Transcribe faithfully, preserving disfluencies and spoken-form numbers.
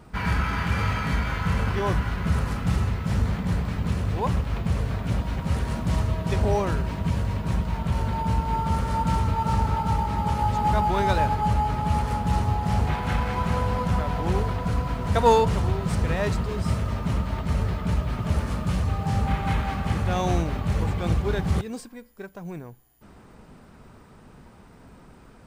Yun. Oh? Terror. Acabou, hein, galera? Acabou. Acabou. Acabou os créditos. Então, vou ficando por aqui. Não sei porque o gráfico tá ruim, não.